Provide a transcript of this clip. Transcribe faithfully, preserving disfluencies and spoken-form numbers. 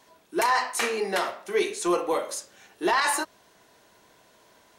Latina. Three. So it works. Last